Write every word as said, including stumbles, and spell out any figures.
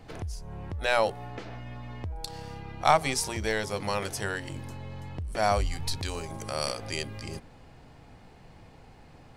Now, obviously, there's a monetary value to doing uh, the, the